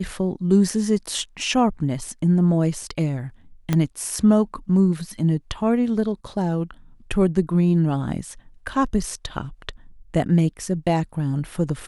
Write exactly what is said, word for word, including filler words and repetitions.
rifle loses its sharpness in the moist air, and its smoke moves in a tardy little cloud toward the green rise, coppice-topped, that makes a background for the